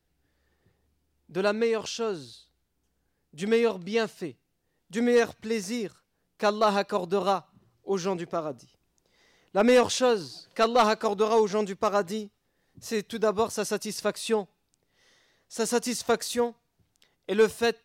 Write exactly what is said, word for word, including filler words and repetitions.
de la meilleure chose, du meilleur bienfait, du meilleur plaisir qu'Allah accordera aux gens du paradis. La meilleure chose qu'Allah accordera aux gens du paradis, c'est tout d'abord sa satisfaction. Sa satisfaction est le fait